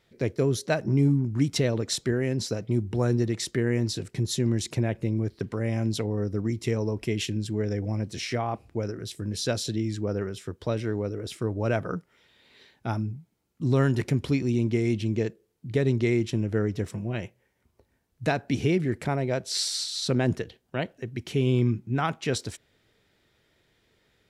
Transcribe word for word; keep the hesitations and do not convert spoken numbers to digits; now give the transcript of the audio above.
like those, that new retail experience, that new blended experience of consumers connecting with the brands or the retail locations where they wanted to shop, whether it was for necessities, whether it was for pleasure, whether it was for whatever, um, learn to completely engage and get, get engaged in a very different way. That behavior kind of got cemented, right? It became not just a